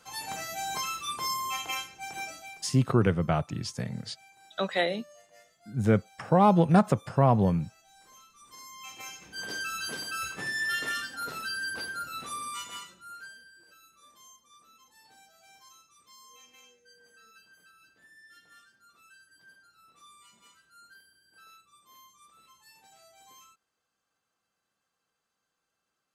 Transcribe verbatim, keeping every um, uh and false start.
secretive about these things. Okay. The problem, not the problem.